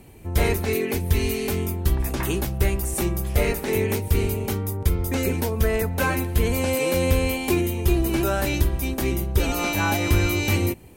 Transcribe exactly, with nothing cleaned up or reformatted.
everything. I give thanks in everything. People may plan things, but without I will be